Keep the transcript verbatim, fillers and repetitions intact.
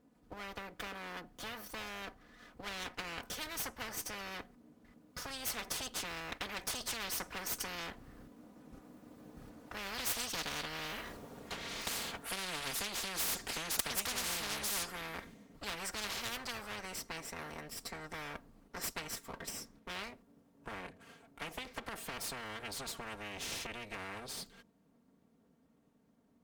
where they're gonna give the, where uh, Kim is supposed to please her teacher, and her teacher is supposed to, wait, what does he get out of it? I think he's, he's, he's gonna hand over, yeah, he's gonna hand over these space aliens to the, the Space Force, right? Right. I think the professor is just one of these shitty guys